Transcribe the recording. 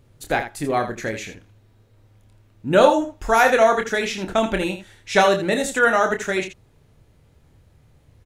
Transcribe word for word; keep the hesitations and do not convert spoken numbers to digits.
respect to arbitration. No private arbitration company shall administer an arbitration